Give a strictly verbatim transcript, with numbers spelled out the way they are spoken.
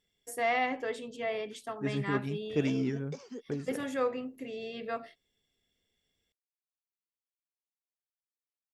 certo, hoje em dia eles estão Fez bem um na jogo vida. incrível. Pois Fez um é. jogo incrível.